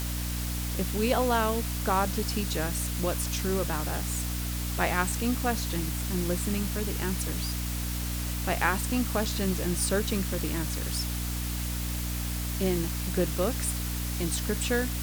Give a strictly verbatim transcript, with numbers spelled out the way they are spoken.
If we allow God to teach us what's true about us, by asking questions and listening for the answers, by asking questions and searching for the answers, in good books, in scripture,